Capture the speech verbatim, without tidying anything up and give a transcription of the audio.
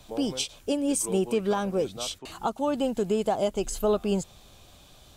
speech in his native language. According to Data Ethics Philippines,